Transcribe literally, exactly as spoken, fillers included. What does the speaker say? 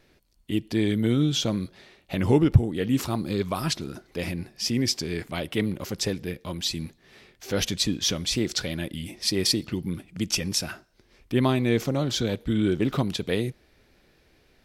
Et øh, møde, som han håbede på, ja ligefrem øh, varslede, da han senest øh, var igennem og fortalte om sin første tid som cheftræner i C S C-klubben Vicenza. Det er mig en øh, fornøjelse at byde velkommen tilbage.